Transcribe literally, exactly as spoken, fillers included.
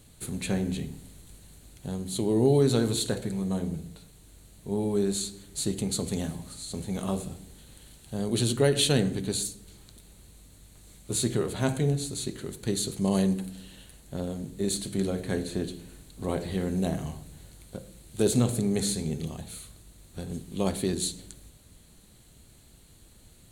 from changing. Um, so we're always overstepping the moment, always seeking something else, something other, uh, which is a great shame, because the secret of happiness, the secret of peace of mind, um, is to be located right here and now. Uh, there's nothing missing in life. Um, life is